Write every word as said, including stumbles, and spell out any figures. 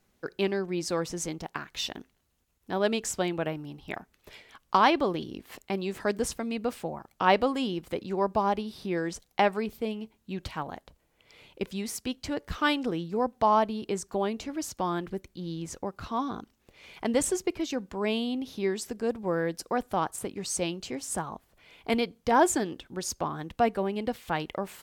your inner resources into action. Now, let me explain what I mean here. I believe, and you've heard this from me before, I believe that your body hears everything you tell it. If you speak to it kindly, your body is going to respond with ease or calm. And this is because your brain hears the good words or thoughts that you're saying to yourself, and it doesn't respond by going into fight or